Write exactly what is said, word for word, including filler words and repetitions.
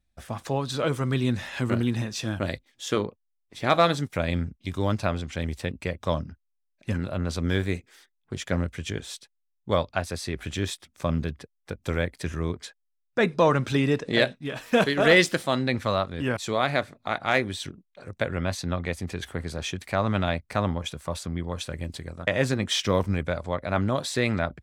I thought just over a million, over right. a million hits, yeah. Right. So if you have Amazon Prime, you go onto Amazon Prime, you t- get Gone. Yeah. And, and there's a movie which Gurmit produced. Well, as I say, produced, funded, directed, wrote. Big bored and pleaded. Yeah. Uh, yeah. But he raised the funding for that movie. Yeah. So I have, I, I was a bit remiss in not getting to it as quick as I should. Callum and I, Callum watched it first and we watched it again together. It is an extraordinary bit of work. And I'm not saying that